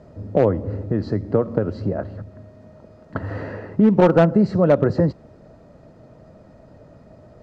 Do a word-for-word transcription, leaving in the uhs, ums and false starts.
hoy, el sector terciario. Importantísimo la presencia